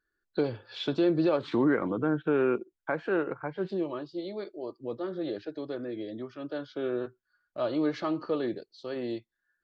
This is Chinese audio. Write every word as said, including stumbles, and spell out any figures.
对，时间比较久远了，但是还是还是继续玩心，因为我我当时也是读的那个研究生，但是呃，因为商科类的，所以